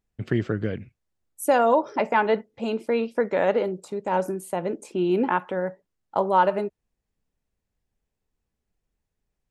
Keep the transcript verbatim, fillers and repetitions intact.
Free for Good? So I founded Pain Free for Good in two thousand seventeen after a lot of